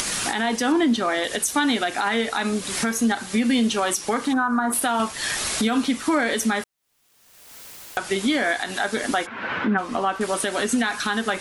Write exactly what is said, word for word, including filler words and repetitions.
and I don't enjoy it. It's funny, like I, I'm the person that really enjoys working on myself. Yom Kippur is my of the year, and like, you know, a lot of people say, well, isn't that kind of like